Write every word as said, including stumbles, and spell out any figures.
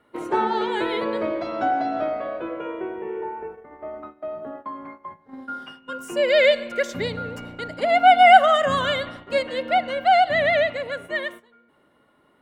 sein und sind geschwind in ewige herein, genicken, überlege,